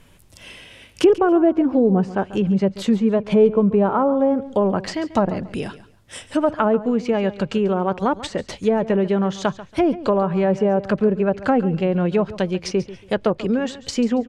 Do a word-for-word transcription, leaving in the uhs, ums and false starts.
Kilpailuvietin huumassa ihmiset sysivät heikompia alleen ollakseen parempia. He ovat aikuisia, jotka kiilaavat lapset jäätelöjonossa, heikkolahjaisia, jotka pyrkivät kaikin keinoin johtajiksi ja toki myös sisu